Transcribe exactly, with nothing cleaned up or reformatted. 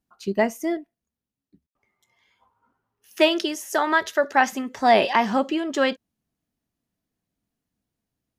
to you guys soon. Thank you so much for pressing play. I hope you enjoyed